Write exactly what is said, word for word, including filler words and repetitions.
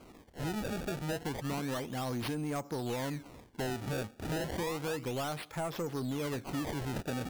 He's with his mom right now. He's in the upper room. They've had Passover, the last Passover meal that Jesus is going to